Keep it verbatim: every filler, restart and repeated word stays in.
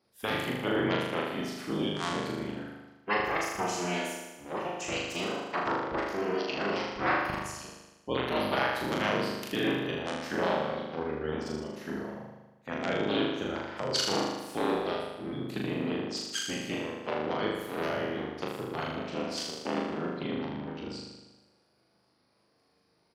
Thank you very much, Bucky. It's truly an honor to be here. My first question is, what intrigued you about working in the area of broadcasting? Well, it goes back to when I was a kid in Montreal. I was born and raised in Montreal. And I lived in a household full of new Canadians speaking a wide variety of different languages, European languages.